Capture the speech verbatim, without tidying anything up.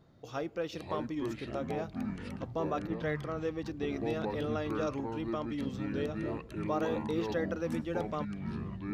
High pressure pump use ਕੀਤਾ ਗਿਆ। ਆਪਾਂ ਬਾਕੀ ਟਰੈਕਟਰਾਂ ਦੇ ਵਿੱਚ ਦੇਖਦੇ ਹਾਂ ਇਨਲਾਈਨ ਜਾਂ ਰੋਟਰੀ ਪੰਪ ਯੂਜ਼ ਹੁੰਦੇ ਆ, ਪਰ ਇਸ ਟਰੈਕਟਰ ਦੇ ਵਿੱਚ ਜਿਹੜਾ ਪੰਪ